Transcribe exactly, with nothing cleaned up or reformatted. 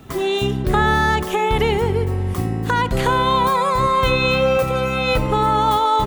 開ける赤いリボ